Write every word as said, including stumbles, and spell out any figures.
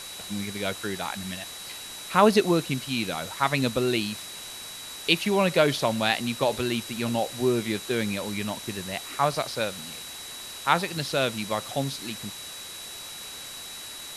And we're going to go through that in a minute. How is it working for you, though? Having a belief, if you want to go somewhere and you've got a belief that you're not worthy of doing it or you're not good at it, how's that serving you? How's it going to serve you by constantly